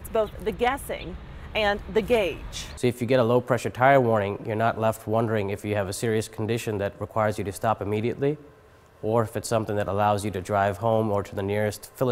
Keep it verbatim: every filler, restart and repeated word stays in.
It's both the guessing and the gauge. So if you get a low pressure tire warning, you're not left wondering if you have a serious condition that requires you to stop immediately, or if it's something that allows you to drive home or to the nearest filling